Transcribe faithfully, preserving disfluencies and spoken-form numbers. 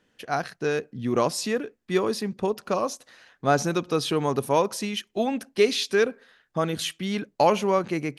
ist echt der Jurassier bei uns im Podcast. Ich weiss nicht, ob das schon mal der Fall war. Und gestern habe ich das Spiel Ajoie gegen